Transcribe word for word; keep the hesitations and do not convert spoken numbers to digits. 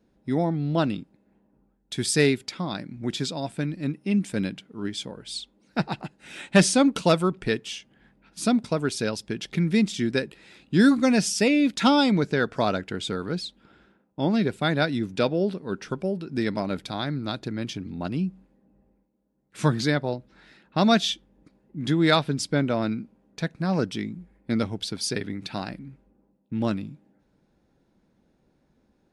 your money to save time, which is often an infinite resource. Has some clever pitch, some clever sales pitch convinced you that you're going to save time with their product or service, only to find out you've doubled or tripled the amount of time, not to mention money? For example, how much do we often spend on technology in the hopes of saving time, money?